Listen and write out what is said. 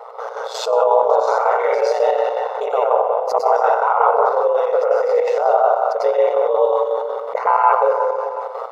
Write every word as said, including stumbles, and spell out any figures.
So, you know, something like that, I was really putting the picture up to make it look half